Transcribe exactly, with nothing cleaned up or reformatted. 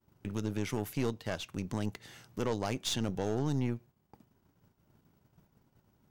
with a visual field test. We blink little lights in a bowl, and you